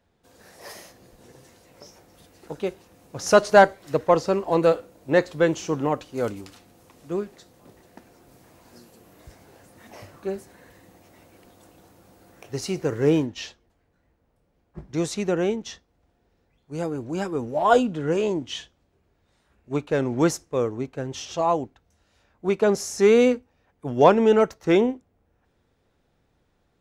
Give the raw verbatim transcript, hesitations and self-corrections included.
okay, such that the person on the next bench should not hear you. Do it. Okay. This is the range. Do you see the range? We have a, we have a wide range. We can whisper, we can shout, we can say one minute thing